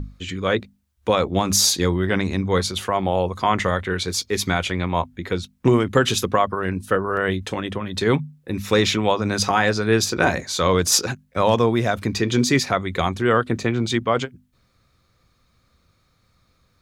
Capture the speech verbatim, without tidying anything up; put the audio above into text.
as you like. But once, you know, we're getting invoices from all the contractors, it's it's matching them up, because when we purchased the property in February twenty twenty-two, inflation wasn't as high as it is today. So it's, although we have contingencies, have we gone through our contingency budget?